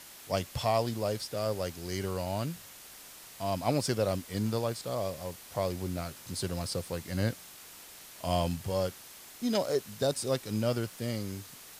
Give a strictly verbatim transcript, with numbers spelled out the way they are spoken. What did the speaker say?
like poly lifestyle like later on. Um, I won't say that I'm in the lifestyle. I, I probably would not consider myself like in it. Um, but you know, it, that's like another thing